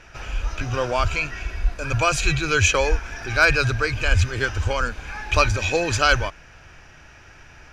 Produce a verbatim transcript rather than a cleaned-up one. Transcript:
People are walking, and the buskers do their show. The guy does the breakdancing right here at the corner, plugs the whole sidewalk.